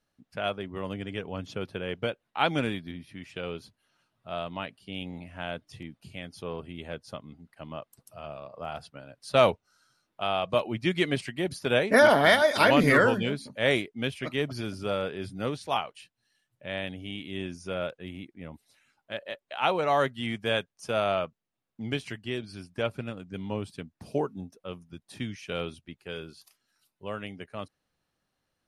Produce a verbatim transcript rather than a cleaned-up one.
sadly, we're only going to get one show today, but I'm going to do two shows. Uh, Mike King had to cancel. He had something come up uh, last minute. So, uh, but we do get Mister Gibbs today. Yeah, I, I'm here. News. Hey, Mister Gibbs is uh, is no slouch, and he is. Uh, he, you know, I, I would argue that uh, Mister Gibbs is definitely the most important of the two shows because learning the concept